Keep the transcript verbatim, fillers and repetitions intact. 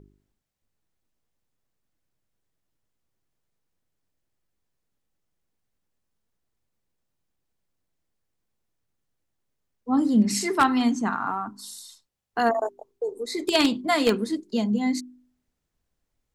往影视方面想啊，呃，也不是电影，那也不是演电视，